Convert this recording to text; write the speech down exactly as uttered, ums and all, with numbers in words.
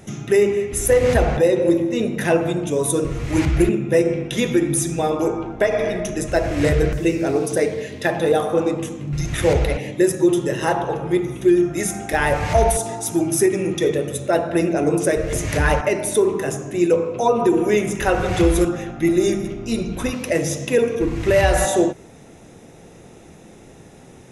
The centre back, we think Calvin Johnson will bring back Gibbon Msimambo back into the starting eleven, playing alongside Tatayakhone Ditroke. Let's go to the heart of midfield. This guy, Ox Sibongiseni Muteta, to start playing alongside this guy, Edson Castillo. On the wings, Calvin Johnson believe in quick and skillful players. So